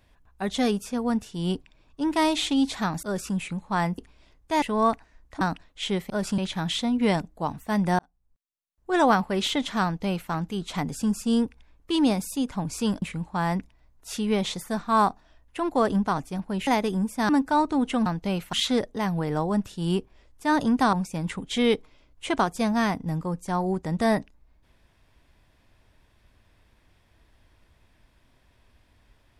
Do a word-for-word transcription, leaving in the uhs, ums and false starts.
而这一切问题应该是一场恶性循环，但说它是恶性非常深远广泛的。为了挽回市场对房地产的信心，避免系统性循环，七月十四号，中国银保监会带来的影响，他们高度重视对房市烂尾楼问题，将引导风险处置，确保建案能够交屋等等。